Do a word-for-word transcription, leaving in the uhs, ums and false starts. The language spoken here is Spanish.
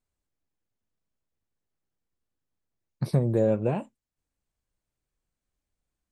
¿De verdad?